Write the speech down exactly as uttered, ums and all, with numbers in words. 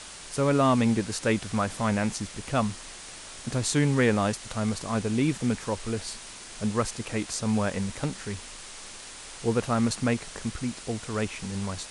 So alarming did the state of my finances become, that I soon realised that I must either leave the metropolis and rusticate somewhere in the country, or that I must make a complete alteration in my